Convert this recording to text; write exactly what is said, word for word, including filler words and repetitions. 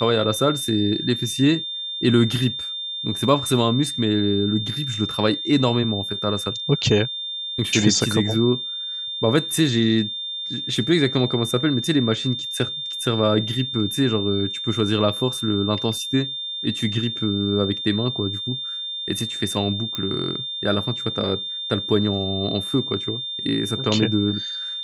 travaille à la salle, c'est les fessiers et le grip. Donc, c'est pas forcément un muscle, mais le grip, je le travaille énormément, en fait, à la salle. Ok. Donc, je Tu fais fais des ça petits comment? exos. Bah, en fait, tu sais, j'ai. Je sais plus exactement comment ça s'appelle, mais tu sais, les machines qui te servent, qui te servent à grip, euh, tu sais, genre, euh, tu peux choisir la force, le- l'intensité, et tu grippes euh, avec tes mains, quoi, du coup. Et tu sais, tu fais ça en boucle, euh, et à la fin, tu vois, t'as, t'as le poignet en, en feu, quoi, tu vois. Et ça te permet Ok. de,